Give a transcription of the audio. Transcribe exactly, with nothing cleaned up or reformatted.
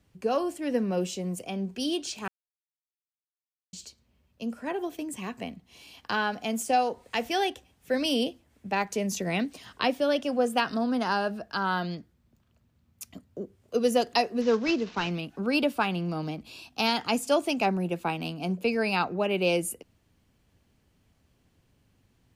go through the motions and be challenged, incredible things happen. Um, and so I feel like for me, back to Instagram, I feel like it was that moment of, um, it was a, it was a redefining, redefining moment. And I still think I'm redefining and figuring out what it is